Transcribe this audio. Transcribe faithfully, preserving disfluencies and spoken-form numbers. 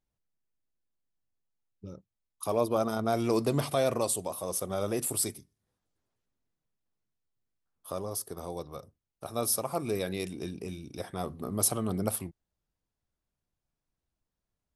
لا. خلاص بقى، انا انا اللي قدامي هطير راسه بقى، خلاص انا لقيت فرصتي. خلاص كده هوت بقى. احنا الصراحه اللي يعني ال ال ال احنا مثلا عندنا في